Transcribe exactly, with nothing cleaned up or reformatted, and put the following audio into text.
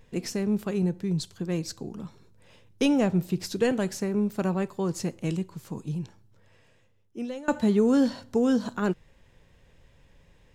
eksamen fra en af byens privatskoler. Ingen af dem fik studentereksamen, for der var ikke råd til, at alle kunne få en. I en længere periode boede Arndt